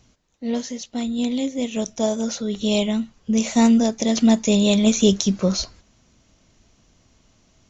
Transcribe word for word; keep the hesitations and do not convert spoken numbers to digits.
Los españoles derrotados huyeron, dejando atrás materiales y equipos.